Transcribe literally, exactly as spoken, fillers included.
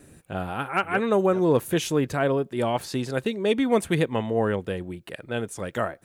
Uh, I, yep, I don't know when yep. we'll officially title it the off season. I think maybe once we hit Memorial Day weekend, then it's like, all right,